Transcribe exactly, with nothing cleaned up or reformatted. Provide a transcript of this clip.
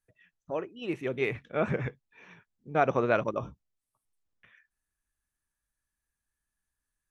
それいいですよね。なるほどなるほど。